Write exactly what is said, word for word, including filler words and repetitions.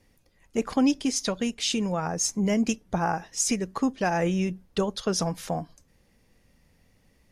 Les chroniques historiques chinoises n'indiquent pas si le couple a eu d'autres enfants.